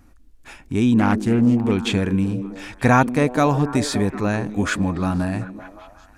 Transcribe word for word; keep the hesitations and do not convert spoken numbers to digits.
Její nátělník byl černý, krátké kalhoty světlé, ušmodlané